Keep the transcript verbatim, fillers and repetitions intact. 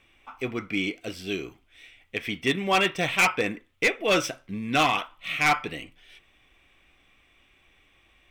it would be a zoo. If he didn't want it to happen, it was not happening.